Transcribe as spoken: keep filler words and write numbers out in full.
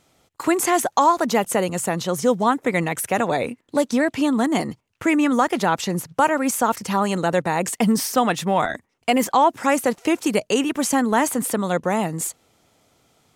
Quince has all the jet-setting essentials you'll want for your next getaway, like European linen, premium luggage options, buttery soft Italian leather bags, and so much more. And is all priced at fifty to eighty percent less than similar brands.